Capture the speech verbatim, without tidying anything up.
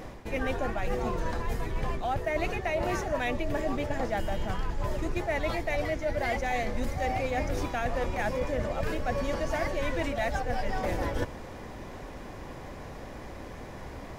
ने करवाई थी। और पहले के टाइम में इसे रोमांटिक महल भी कहा जाता था, क्योंकि पहले के टाइम में जब राजाएं युद्ध करके या तो शिकार करके आते थे तो अपनी पत्नियों के साथ यहीं पे रिलैक्स करते थे।